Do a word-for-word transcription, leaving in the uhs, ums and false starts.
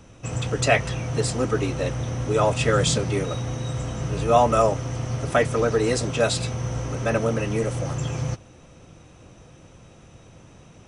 to protect this liberty that we all cherish so dearly. As we all know, the fight for liberty isn't just with men and women in uniform.